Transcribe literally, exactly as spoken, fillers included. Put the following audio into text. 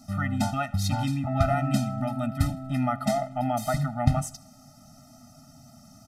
Pretty butt, she give me what I need. Rolling through in my car, on my bike or on my st-